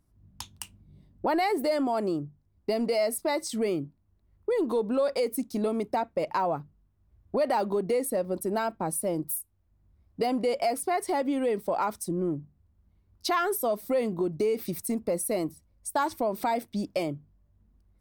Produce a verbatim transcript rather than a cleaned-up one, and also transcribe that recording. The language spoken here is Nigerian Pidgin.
wednesday morning dem dey expect rain wind go blow eighty kilometers per hour weather go dey seventy-nine percent dem dey expect heavy rain for afternoon chance of rain go dey fifteen percent start from five p m